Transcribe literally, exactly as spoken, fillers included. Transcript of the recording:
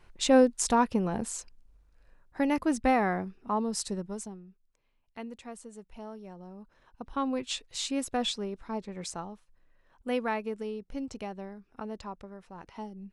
showed stockingless. Her neck was bare, almost to the bosom, and the tresses of pale yellow, upon which she especially prided herself, lay raggedly pinned together on the top of her flat head.